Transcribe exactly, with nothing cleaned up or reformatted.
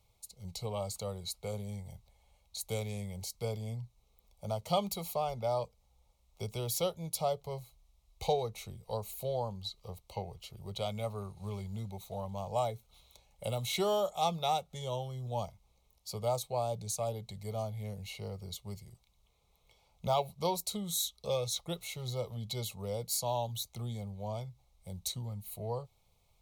until I started studying and studying and studying. And I come to find out that there are certain type of poetry or forms of poetry, which I never really knew before in my life. And I'm sure I'm not the only one. So that's why I decided to get on here and share this with you. Now, those two uh, scriptures that we just read, Psalms three and one and two and four,